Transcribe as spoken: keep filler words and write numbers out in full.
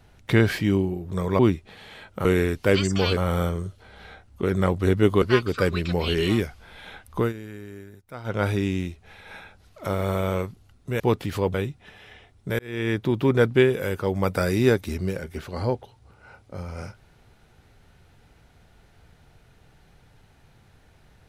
curfew na ula ui e taimi mohe ko e nau pepe ko e ko taimi mohe ia ko e taharahi me poti whabai ne tutu net be e kau mata ia ki mea ke whakahoko